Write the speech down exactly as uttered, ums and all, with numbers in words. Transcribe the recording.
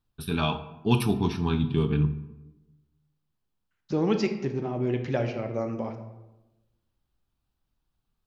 Mesela o çok hoşuma gidiyor benim. Canımı çektirdin abi böyle plajlardan bah.